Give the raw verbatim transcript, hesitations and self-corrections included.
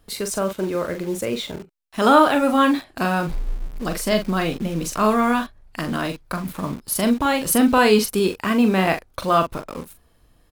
yourself and your organization. Hello everyone. Um, like I said, my name is Aurora and I come from Senpai. Senpai is the anime club